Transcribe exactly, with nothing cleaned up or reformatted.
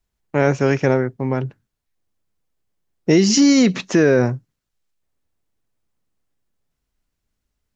Ouais, c'est vrai qu'elle avait pas mal. Égypte!